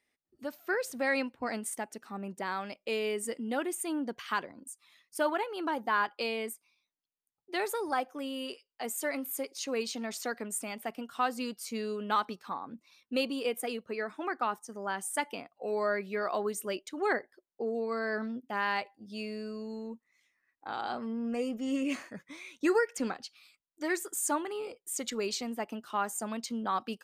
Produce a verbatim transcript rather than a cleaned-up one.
The first very important step to calming down is noticing the patterns. So, what I mean by that is there's a likely a certain situation or circumstance that can cause you to not be calm. Maybe it's that you put your homework off to the last second, or you're always late to work, or that you um, maybe you work too much. There's so many situations that can cause someone to not be